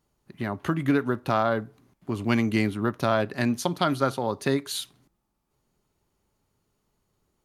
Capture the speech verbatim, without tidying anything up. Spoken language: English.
you know, pretty good at Riptide, was winning games with Riptide, and sometimes that's all it takes.